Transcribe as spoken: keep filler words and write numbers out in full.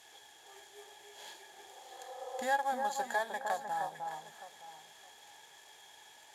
первый музыкальный канал